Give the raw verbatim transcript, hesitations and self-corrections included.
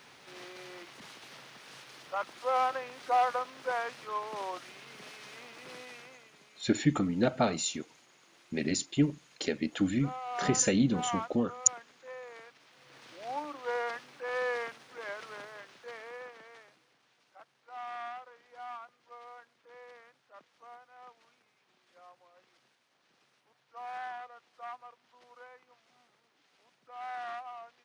Ce fut comme une apparition, mais l'espion, qui avait tout vu, tressaillit dans son coin.